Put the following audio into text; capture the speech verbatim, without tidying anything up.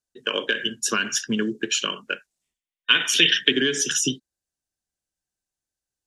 Tage in zwanzig Minuten gestanden. Herzlich begrüße ich Sie